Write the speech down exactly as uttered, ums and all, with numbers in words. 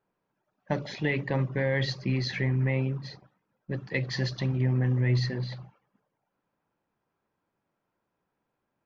Huxley compares these remains with existing human races.